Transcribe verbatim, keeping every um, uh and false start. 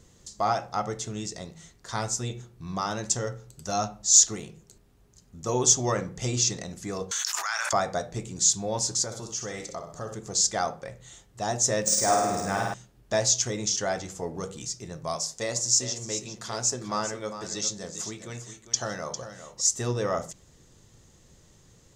spot opportunities and constantly monitor the screen. Those who are impatient and feel gratified by picking small successful trades are perfect for scalping. That said, scalping is not best trading strategy for rookies. It involves fast decision making, constant monitoring of positions, and frequent turnover. Still, there are